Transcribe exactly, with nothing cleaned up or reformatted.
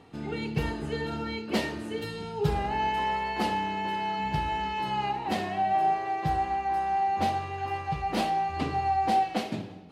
We got to, we got to wait.